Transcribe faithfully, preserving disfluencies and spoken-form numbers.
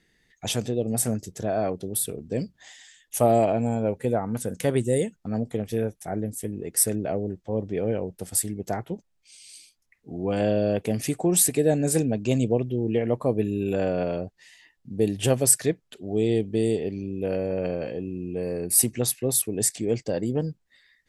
عشان تقدر مثلا تترقى او تبص لقدام. فانا لو كده عامه كبدايه انا ممكن ابتدي اتعلم في الاكسل او الباور بي اي او التفاصيل بتاعته. وكان في كورس كده نازل مجاني برضو ليه علاقه بال بالجافا سكريبت وبالسي بلس بلس والاس كيو ال تقريبا.